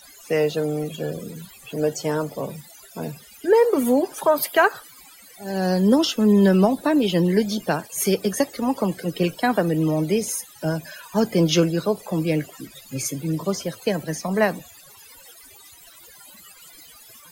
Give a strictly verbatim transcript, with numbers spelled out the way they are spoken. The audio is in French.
C'est, je, je, je me tiens pas. Ouais. Même vous, Franziska? Euh, non, je ne mens pas, mais je ne le dis pas. C'est exactement comme quand quelqu'un va me demander euh, « Oh, t'as une jolie robe, combien elle coûte ?» Mais c'est d'une grossièreté invraisemblable.